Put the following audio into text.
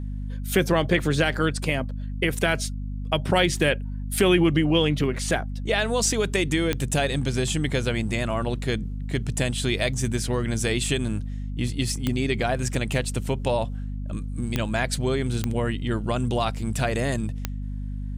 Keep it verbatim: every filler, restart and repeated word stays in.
fifth round pick for Zach Ertz camp if that's a price that Philly would be willing to accept. Yeah, and we'll see what they do at the tight end position because, I mean, Dan Arnold could could potentially exit this organization, and you you, you need a guy that's going to catch the football. Um, you know, Max Williams is more your run-blocking tight end.